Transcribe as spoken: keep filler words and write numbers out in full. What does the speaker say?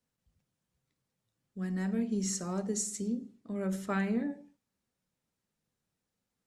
Whenever he saw the sea or a fire?